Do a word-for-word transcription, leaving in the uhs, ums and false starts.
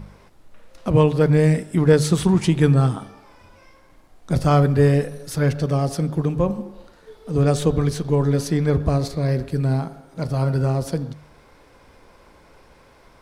അപ്പോൾ തന്നെ ഇവിടെ ശുശ്രൂഷിക്കുന്ന കർത്താവിൻ്റെ ശ്രേഷ്ഠദാസൻ കുടുംബം, അതുപോലെ അസോബിളിസ് ഗോഡിലെ സീനിയർ പാസ്റ്ററായിരിക്കുന്ന കർത്താവിൻ്റെ ദാസൻ